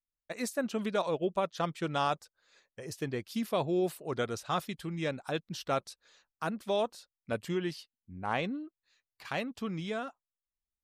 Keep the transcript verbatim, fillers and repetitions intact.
Da ist denn schon wieder Europachampionat, da ist denn der Kieferhof oder das Hafi-Turnier in Altenstadt. Antwort natürlich nein, kein Turnier,